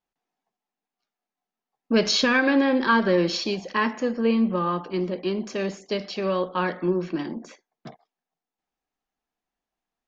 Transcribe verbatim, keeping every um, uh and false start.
With Sherman and others, she is actively involved in the interstitial art movement.